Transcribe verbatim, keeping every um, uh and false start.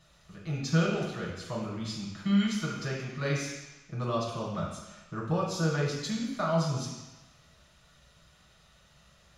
internal threats from the recent coups that have taken place in the last twelve months. The report surveys two thousand